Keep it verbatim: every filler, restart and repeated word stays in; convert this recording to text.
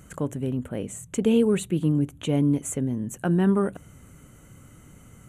Cultivating Place. Today we're speaking with Jen Simmons, a member